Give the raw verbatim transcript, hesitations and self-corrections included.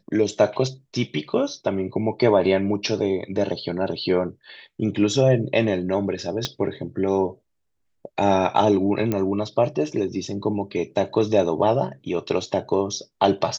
Los tacos típicos también como que varían mucho de, de región a región, incluso en, en el nombre, ¿sabes? Por ejemplo, a, a algún- en algunas partes les dicen como que tacos de adobada y otros tacos al pastor.